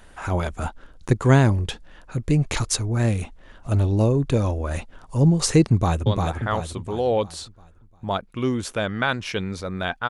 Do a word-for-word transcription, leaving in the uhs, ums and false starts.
However, the ground had been cut away, and a low doorway, almost hidden by the, by the House of Lords, might lose their mansions and their